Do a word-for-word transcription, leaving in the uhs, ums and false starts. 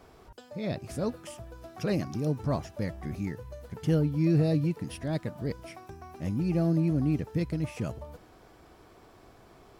Howdy, folks. Clem, the old prospector here, to tell you how you can strike it rich, and you don't even need a pick and a shovel.